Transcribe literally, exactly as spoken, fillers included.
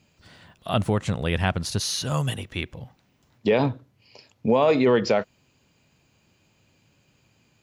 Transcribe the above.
Unfortunately, it happens to so many people. Yeah. Well, you're exactly